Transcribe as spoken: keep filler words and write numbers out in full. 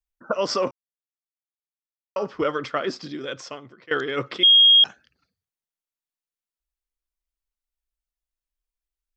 Also, help whoever tries to do that song for karaoke.